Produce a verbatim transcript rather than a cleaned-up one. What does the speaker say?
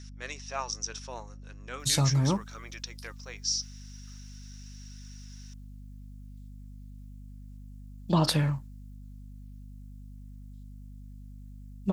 Many thousands had fallen, and no new troops were coming to take their place. 맞아요.